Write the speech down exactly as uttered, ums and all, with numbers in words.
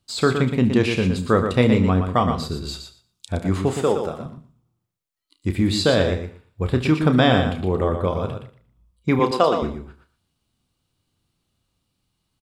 certain conditions for obtaining my promises. Have you fulfilled them? If you say, What did you command, Lord our God? He will tell you,